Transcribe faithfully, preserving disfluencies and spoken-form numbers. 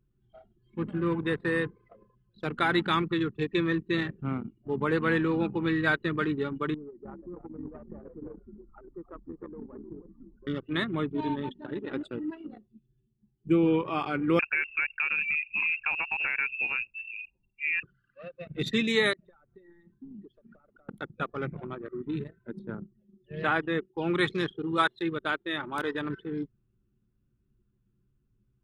कुछ लोग जैसे सरकारी काम के जो ठेके मिलते हैं वो बड़े बड़े लोगों को मिल जाते हैं, बड़ी बड़ी जातियों को मिल जाते हैं, हल्के तबके के लोग वही अपने मजदूरी में स्थायी। अच्छा, जो इसीलिए चाहते हैं कि सरकार का तख्ता पलट होना जरूरी है। अच्छा, शायद कांग्रेस ने शुरुआत से ही बताते हैं हमारे जन्म से